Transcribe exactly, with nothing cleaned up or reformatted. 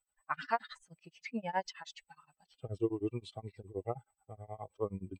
анхаарах асуудал чинь яаж харж байгаа бол. За зөв ер нь санал нэг байгаа. Одоо